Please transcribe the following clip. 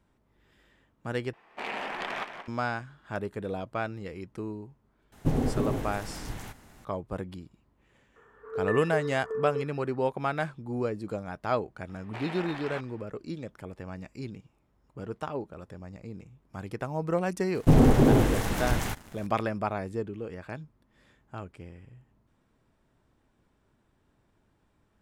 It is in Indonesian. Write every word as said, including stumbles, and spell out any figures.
Mari kita tema hari kedelapan, yaitu selepas kau pergi. Kalau lu nanya, bang ini mau dibawa kemana? Gua juga gak tahu, karena jujur-jujuran gue baru inget kalau temanya ini. Baru tahu kalau temanya ini. Mari kita ngobrol aja yuk. Nah, kita lempar-lempar aja dulu ya kan. Oke.